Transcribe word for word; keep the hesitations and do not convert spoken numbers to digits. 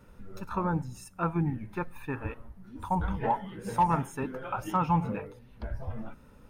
quatre-vingt-dix avenue du Cap Ferret, trente-trois, cent vingt-sept à Saint-Jean-d'Illac